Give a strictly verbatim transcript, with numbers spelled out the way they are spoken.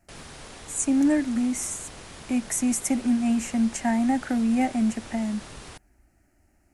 Similar lists existed in ancient China, Korea, and Japan.